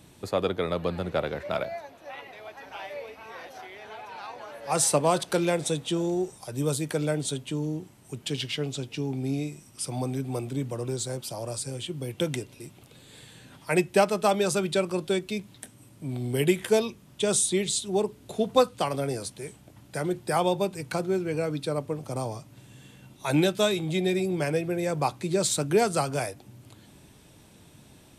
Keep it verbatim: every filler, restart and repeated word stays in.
सादर करणं बंधनकारक असणार आहे। आज समाज कल्याण सचिव, आदिवासी कल्याण सचिव, उच्च शिक्षण सचिव, मी, संबंधित मंत्री बडोले साहेब, सावरा साहेब अशी बैठक घेतली आणि त्यात आता आम्ही असा विचार करतोय की मेडिकलच्या सीट्सवर खूपच ताणदाणी असते, त्यामुळे त्याबाबत एखाद वेळेस वेगळा विचार आपण करावा। अन्यथा इंजिनिअरिंग, मॅनेजमेंट या बाकीच्या सगळ्या जागा आहेत